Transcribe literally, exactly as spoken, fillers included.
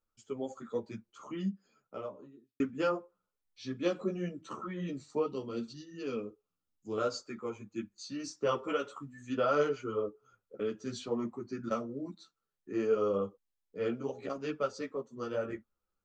justement fréquenté de truies. Alors, j'ai bien, j'ai bien connu une truie une fois dans ma vie. euh, voilà, c'était quand j'étais petit. C'était un peu la truie du village. euh, elle était sur le côté de la route et, euh, et elle nous regardait passer quand on allait à l'école.